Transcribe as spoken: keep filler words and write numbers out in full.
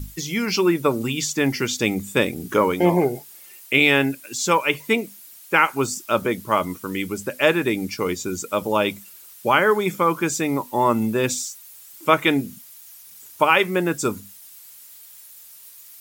is usually the least interesting thing going mm-hmm. on. And so I think that was a big problem for me, was the editing choices of like, why are we focusing on this fucking five minutes of